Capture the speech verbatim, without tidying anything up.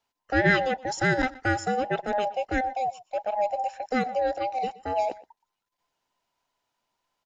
Cada año Posada hace departamento de campings que permiten disfrutar de una tranquila estadía.